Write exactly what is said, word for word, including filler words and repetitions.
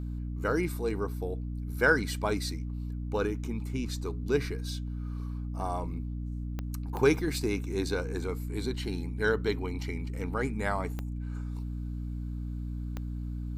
Very flavorful, very spicy, but it can taste delicious. Um, Quaker Steak is a is a is a chain. They're a big wing chain, and right now I